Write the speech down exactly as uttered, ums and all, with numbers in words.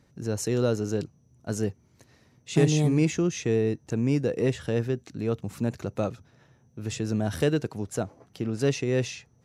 זה השעיר לעזאזל, הזה. שיש מעניין. מישהו שתמיד האש חייבת להיות מופנית כלפיו, ושזה מאחד את הקבוצה. כאילו זה שיש